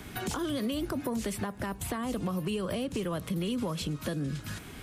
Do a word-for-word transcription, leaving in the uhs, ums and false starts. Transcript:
អស់លោកអ្នកនាងកំពុងតែស្ដាប់ការផ្សាយរបស់ V O A ពីរដ្ឋធានី Washington